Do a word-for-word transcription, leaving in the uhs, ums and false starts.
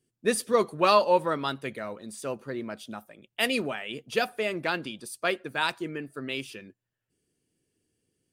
This broke well over a month ago and still pretty much nothing. Anyway, Jeff Van Gundy, despite the vacuum information,